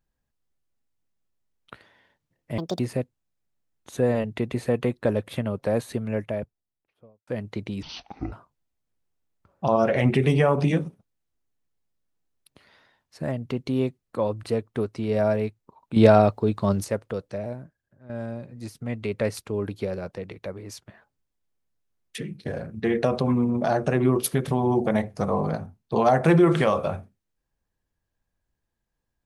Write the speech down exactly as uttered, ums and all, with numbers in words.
Entity set से entity set एक collection होता है सिमिलर टाइप ऑफ एंटिटीज। और एंटिटी क्या होती है? सर एंटिटी एक ऑब्जेक्ट होती है और एक या कोई कॉन्सेप्ट होता है अ, जिसमें डेटा स्टोर किया जाता है डेटाबेस में। ठीक है, डेटा तुम एट्रीब्यूट्स के थ्रू कनेक्ट करोगे, तो एट्रीब्यूट क्या होता है?